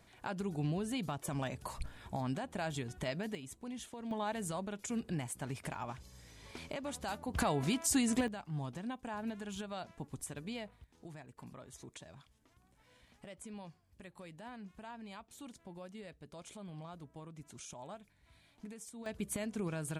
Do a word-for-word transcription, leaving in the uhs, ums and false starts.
a drugu muze i baca mleko. Onda traži od tebe da ispuniš formulare za obračun nestalih krava. E baš tako kao u vicu izgleda moderna pravna država poput Srbije u velikom broju slučajeva. Recimo, pre koji dan pravni apsurd pogodio je petočlanu mladu porodicu Šolar, gde su u epicentru razra